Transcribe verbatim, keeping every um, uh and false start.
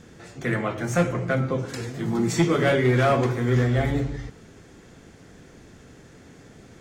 queremos alcanzar. Por tanto, el municipio que ha liderado por Javier Yáñez